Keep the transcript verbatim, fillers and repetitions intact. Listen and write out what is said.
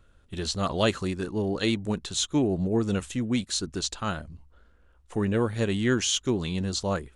It is not likely that little Abe went to school more than a few weeks at this time, for he never had a year's schooling in his life.